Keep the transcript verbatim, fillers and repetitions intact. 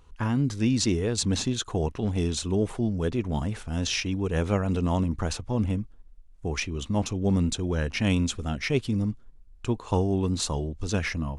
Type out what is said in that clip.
And these years Missus Caudle, his lawful wedded wife, as she would ever and anon impress upon him, for she was not a woman to wear chains without shaking them, took whole and sole possession of.